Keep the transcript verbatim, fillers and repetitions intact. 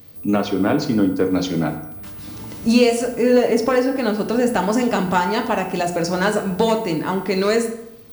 nacional, sino internacional. Y es, es por eso que nosotros estamos en campaña para que las personas voten, aunque no es